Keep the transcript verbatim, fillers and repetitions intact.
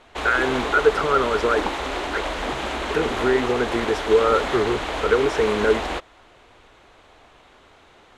And at the time I was like, I don't really want to do this work. Mm-hmm. I don't want to say no to